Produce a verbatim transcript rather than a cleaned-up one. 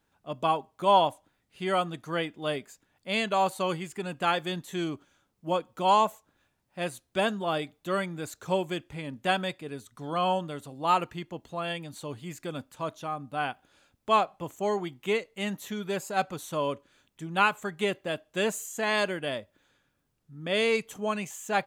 about golf here on the Great Lakes. And also he's going to dive into what golf has been like during this COVID pandemic. It has grown. There's a lot of people playing, and so he's going to touch on that. But before we get into this episode, do not forget that this Saturday, May twenty-second,